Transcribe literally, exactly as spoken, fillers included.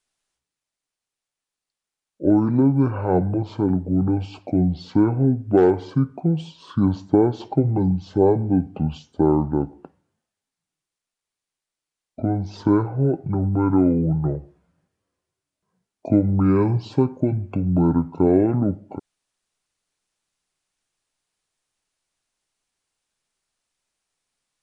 Hoy le dejamos algunos consejos básicos si estás comenzando tu startup. Consejo número uno. Comienza con tu mercado local.